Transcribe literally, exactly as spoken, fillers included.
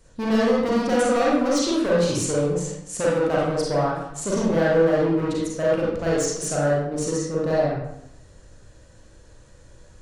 You know, but he does a lot of mischief when she sings, said the governor's wife, sitting down in Lady Bridget's vacant place beside Missus Gordale.